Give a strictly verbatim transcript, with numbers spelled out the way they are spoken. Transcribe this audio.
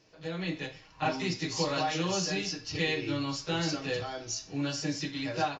Veramente artisti coraggiosi che nonostante una sensibilità